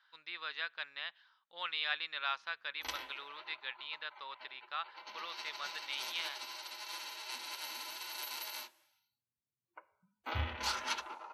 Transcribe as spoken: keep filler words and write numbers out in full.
उं'दी वजह कन्नै होने आह्ली निराशा करी बंगलुरू दी गड्डियें दा तौर तरीका भरोसेमंद नेईं ऐ।